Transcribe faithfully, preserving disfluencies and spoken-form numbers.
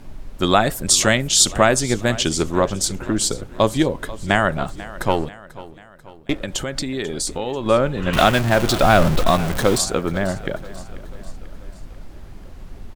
The Life and Strange Surprising Adventures of Robinson Crusoe, of York, Mariner, colon. Eight and twenty years, all alone in an uninhabited island on the coast of America.